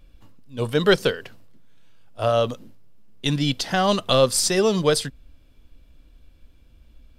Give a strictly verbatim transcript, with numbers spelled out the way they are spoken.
November third, um, in the town of Salem, West Virginia.